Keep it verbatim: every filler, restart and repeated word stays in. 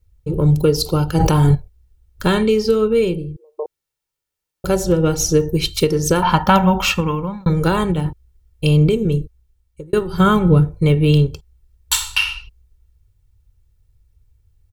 omwezi kwa kataano kandi izoobeeri abakazi babaasize kwihikiriza hatariho kushorora omu nganda, endimi, eby'obuhangwa n'ebindi.